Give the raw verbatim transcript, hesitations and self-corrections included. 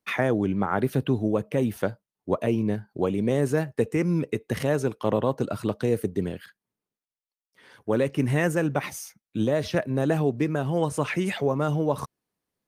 حاول معرفته هو كيف وأين ولماذا تتم اتخاذ القرارات الأخلاقية في الدماغ. ولكن هذا البحث لا شأن له بما هو صحيح وما هو